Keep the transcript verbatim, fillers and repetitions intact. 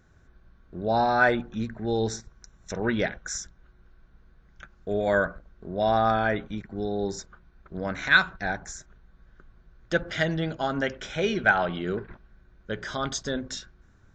y equals three x, or y equals one half x, depending on the k value, the constant